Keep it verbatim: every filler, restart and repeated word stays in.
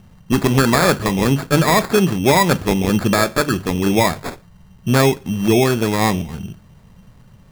You can hear my opinions and Austin's wrong opinions about everything we watch. No, you're the wrong one.